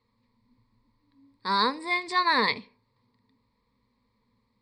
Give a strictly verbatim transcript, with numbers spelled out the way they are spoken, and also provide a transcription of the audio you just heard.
安全じゃない。